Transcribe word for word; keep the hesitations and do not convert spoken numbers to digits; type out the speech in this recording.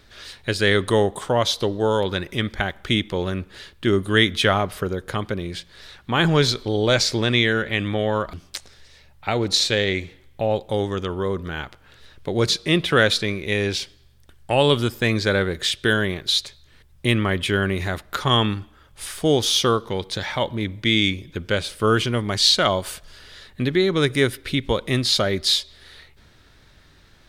as they go across the world and impact people and do a great job for their companies. Mine was less linear and more, I would say, all over the roadmap. But what's interesting is all of the things that I've experienced in my journey have come full circle to help me be the best version of myself and to be able to give people insights